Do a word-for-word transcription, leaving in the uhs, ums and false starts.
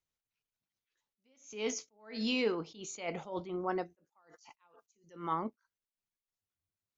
"This is for you," he said, holding one of the parts out to the monk.